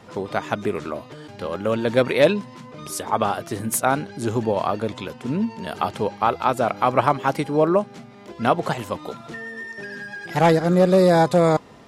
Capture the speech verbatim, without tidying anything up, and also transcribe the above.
ሆታ ሓቢሩሎ ተወልደ ገብርኤል ብዛዕባ እቲ ህንፃን ዝህቦ ኣገልግሎቱን አቶ አልዓዛር አብርሃም ሓቲትወሎ ናቡ ከሕልፈኩም ሕራይ ቀኒለ አቶ